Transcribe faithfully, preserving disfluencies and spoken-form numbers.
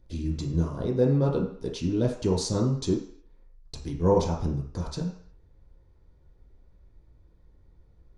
Do you deny, then, madam, that you left your son to... to be brought up in the gutter?"